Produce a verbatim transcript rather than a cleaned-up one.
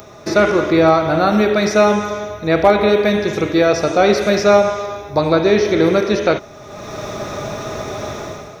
साठ रुपया निन्यानवे पैसा, नेपाल के लिए पैंतीस रुपया सत्ताईस पैसा, बांग्लादेश के लिए उनतीस टका।